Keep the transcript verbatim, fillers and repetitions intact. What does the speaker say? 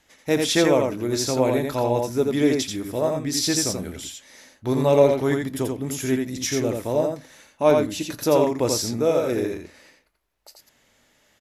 Hep şey vardır böyle sabahleyin kahvaltıda bira içiliyor falan, biz şey sanıyoruz. Bunlar alkolik bir toplum, sürekli içiyorlar falan. Halbuki kıta Avrupa'sında e,